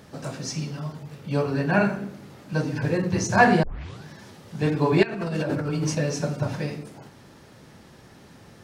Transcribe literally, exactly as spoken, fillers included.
y ordenar las diferentes áreas del gobierno de la provincia de Santa Fe.